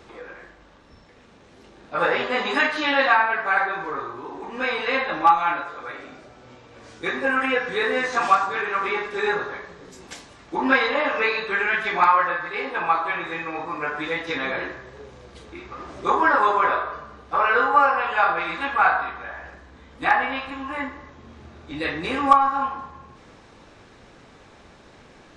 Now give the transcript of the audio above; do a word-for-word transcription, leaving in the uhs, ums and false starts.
அப்ப இந்த நிகழ்ச்சிகளை நாங்கள் பார்க்கும் பொழுது உண்மையிலே இந்த மாகாண சபை எங்களுடைய பிரதேச மக்களினுடைய தேர்வுகள் உண்மையிலே இன்றைக்கு கிளிநொச்சி மாவட்டத்திலே இந்த மக்கள் இதை நோக்குகின்ற பிரச்சனைகள் எவ்வளவு எவ்வளவு அவர்கள் எவ்வாறு எல்லாம் எதிர்பார்த்திருக்கிறார். நான் நினைக்கின்றேன் இந்த நிர்வாகம்